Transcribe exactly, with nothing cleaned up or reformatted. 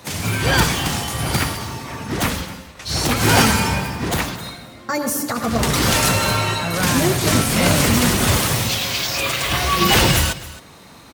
Unstoppable.